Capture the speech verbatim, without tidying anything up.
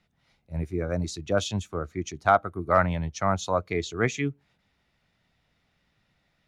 And if you have any suggestions for a future topic regarding an insurance law case or issue,